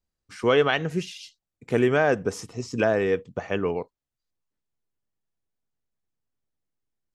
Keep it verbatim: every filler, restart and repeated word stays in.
شويه مع انه فيش كلمات، بس تحس لا هي بتبقى حلوه برضه.